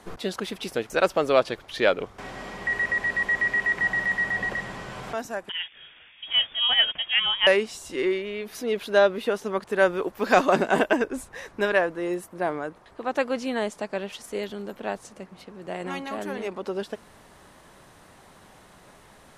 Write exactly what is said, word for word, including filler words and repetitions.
Ciężko się wcisnąć. Zaraz pan zobaczy, jak przyjadą. Masakra. Wejść i w sumie przydałaby się osoba, która by upychała nas. Naprawdę, jest dramat. Chyba ta godzina jest taka, że wszyscy jeżdżą do pracy, tak mi się wydaje. No i na uczelnię, bo to też tak